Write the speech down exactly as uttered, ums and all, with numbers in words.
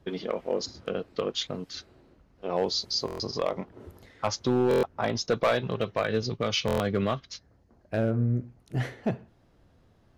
bin ich auch aus äh, Deutschland raus, sozusagen. Hast du eins der beiden oder beide sogar schon mal gemacht? Ähm,